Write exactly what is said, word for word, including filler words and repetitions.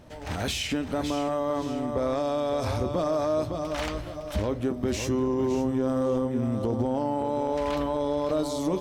عشقم بحر بحر تا که بشویم غبار از